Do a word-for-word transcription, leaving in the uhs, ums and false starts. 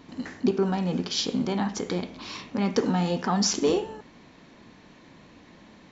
diploma in education. Then after that when I took my counselling